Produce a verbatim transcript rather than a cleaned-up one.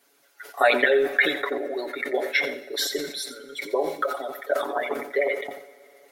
I know people will be watching The Simpsons long after I'm dead.